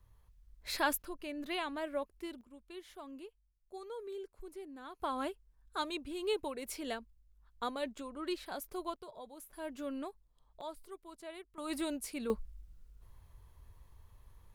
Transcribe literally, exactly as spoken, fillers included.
স্বাস্থ্যকেন্দ্রে আমার রক্তের গ্রুপের সঙ্গে কোনও মিল খুঁজে না পাওয়ায় আমি ভেঙে পড়েছিলাম। আমার জরুরি স্বাস্থ্যগত অবস্থার জন্য অস্ত্রোপচারের প্রয়োজন ছিল।